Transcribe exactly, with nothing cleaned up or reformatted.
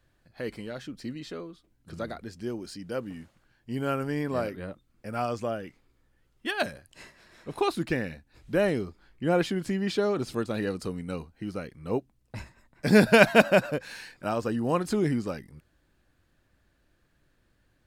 hey, can y'all shoot T V shows? Because mm-hmm. I got this deal with C W. You know what I mean? Like, yeah, yeah. And I was like, yeah, of course we can. Daniel, you know how to shoot a T V show? This is the first time he ever told me no. He was like, nope. And I was like, you wanted to? And he was like,